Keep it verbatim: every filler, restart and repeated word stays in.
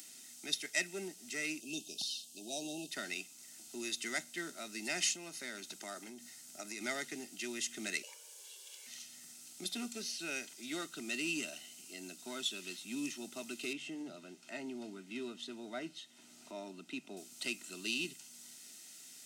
Mister Edwin J. Lucas, the well-known attorney who is director of the National Affairs Department of the American Jewish Committee. Mister Lucas, uh, your committee, uh, in the course of its usual publication of an annual review of civil rights called The People Take the Lead,